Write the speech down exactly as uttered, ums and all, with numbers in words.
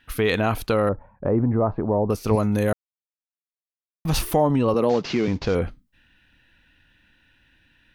Fate and after, uh, even Jurassic World is thrown in there. This formula they're all adhering to.